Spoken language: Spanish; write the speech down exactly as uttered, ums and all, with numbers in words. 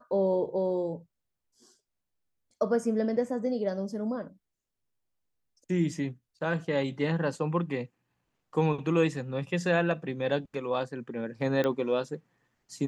o, o, o pues simplemente estás denigrando a un ser humano. Sí, sí, sabes que ahí tienes razón porque, como tú lo dices, no es que sea la primera que lo hace, el primer género que lo hace,